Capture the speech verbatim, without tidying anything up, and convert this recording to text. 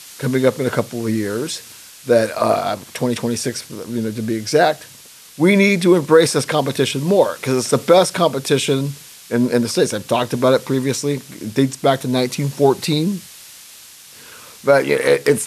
coming up in a couple of years, that uh, twenty twenty-six, you know, to be exact, we need to embrace this competition more because it's the best competition in, in the States. I've talked about it previously. It dates back to nineteen fourteen. But it's